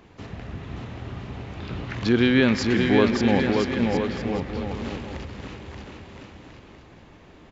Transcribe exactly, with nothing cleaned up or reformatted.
Деревенский блокнот.